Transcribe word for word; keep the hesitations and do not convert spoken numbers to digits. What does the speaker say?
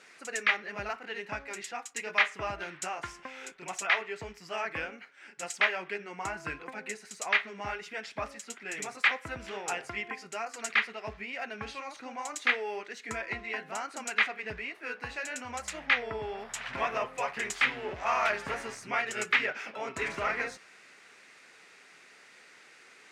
Bei dem Mann immer lachen, der den Tag gar nicht schafft, Digga, was war denn das? Du machst zwei Audios, um zu sagen, dass zwei Augen normal sind und vergisst, es ist auch normal, nicht wie ein Spaß, wie zu klingen. Du machst es trotzdem so, als wie pickst du das und dann klingst du darauf wie eine Mischung aus Kummer und Tod. Ich gehöre in die Advanced und deshalb wieder Beat für dich eine Nummer zu hoch. Motherfucking Two Eyes, das ist mein Revier und ich sage es